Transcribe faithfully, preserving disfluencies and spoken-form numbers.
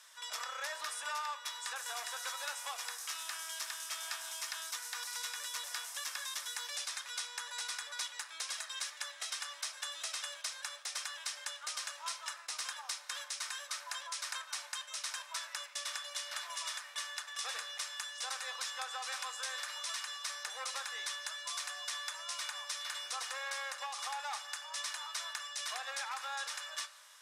ريزو السلام سرسة وسرسة بدل أصفر بله شرفي خوش كازابي مصر غربتي درتي فاخالة خالوي عمر